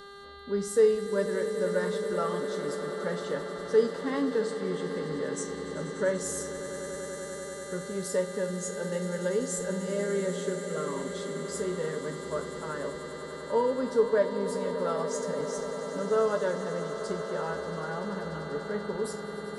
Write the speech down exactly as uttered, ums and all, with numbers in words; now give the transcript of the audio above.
We see whether it, the rash blanches with pressure. So you can just use your fingers and press for a few seconds and then release, and the area should blanch. You can see there it went quite pale. Or we talk about using a glass test. Although I don't have any petechiae on my arm, I have a number of freckles,